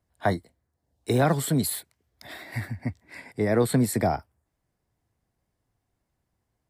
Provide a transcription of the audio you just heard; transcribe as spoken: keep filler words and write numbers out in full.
はい。エアロスミス。エアロスミスが